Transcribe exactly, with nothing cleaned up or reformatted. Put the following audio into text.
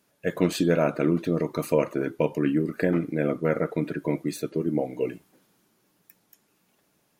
È considerata l'ultima roccaforte del popolo Jurchen nella guerra contro i conquistatori mongoli.